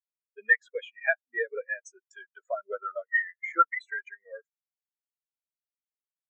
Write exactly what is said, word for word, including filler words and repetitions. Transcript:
the next question you have to be able to answer to define whether or not you should be stretching or